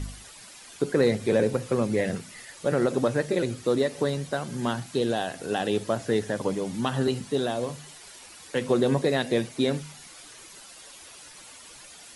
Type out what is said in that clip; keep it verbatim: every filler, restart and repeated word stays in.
¿Tú crees que la arepa es colombiana? Bueno, lo que pasa es que la historia cuenta más que la, la arepa se desarrolló más de este lado. Recordemos que en aquel tiempo